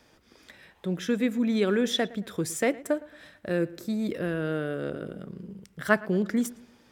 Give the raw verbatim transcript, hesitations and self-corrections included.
Donc, je vais vous lire le chapitre sept euh, qui euh, raconte l'histoire